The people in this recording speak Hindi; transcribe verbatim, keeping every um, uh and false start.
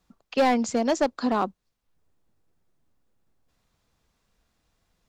के एंड से है ना सब खराब।